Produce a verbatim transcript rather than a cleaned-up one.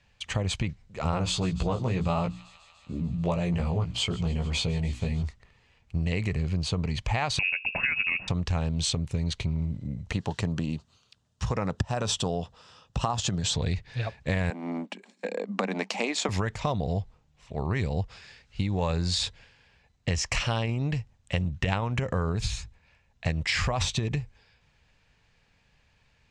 try to speak honestly, bluntly about what I know, and certainly never say anything negative in somebody's past. Sometimes some things can, people can be put on a pedestal posthumously. Yep. And, uh, but in the case of Rick Hummel, for real, he was as kind and down to earth and trusted